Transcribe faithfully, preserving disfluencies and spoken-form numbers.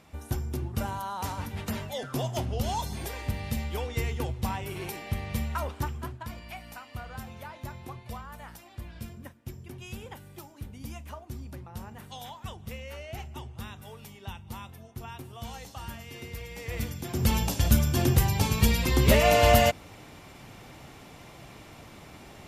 สุราโอ้โหโอ้โหโยเยโยไปเอ้าฮ่าฮ่าเอ๊ะทำอะไรย้ายยักษ์ควักคว้าน่ะนะยุกี้นะดูให้ดีเขามีใบมานะอ๋อเอ้าเฮ้เอ้าฮ่าเขาลีลาดพากูคลางลอยไปเย้